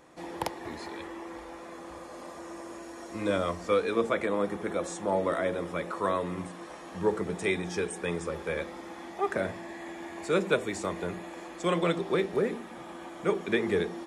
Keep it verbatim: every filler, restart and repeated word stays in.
Let me see. No, so it looks like it only can pick up smaller items like crumbs, broken potato chips, things like that. Okay, so that's definitely something. So what I'm gonna go, wait, wait. Nope, it didn't get it.